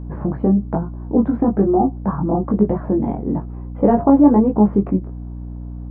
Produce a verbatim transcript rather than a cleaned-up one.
ne fonctionne pas, ou tout simplement par manque de personnel. C'est la troisième année consécutive